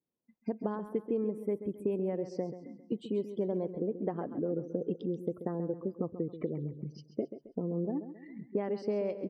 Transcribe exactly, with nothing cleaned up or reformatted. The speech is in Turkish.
Hep bahsettiğim Mısır P T L yarışı üç yüz kilometrelik, daha doğrusu iki yüz seksen dokuz nokta üç kilometre çıktı sonunda. Yarışı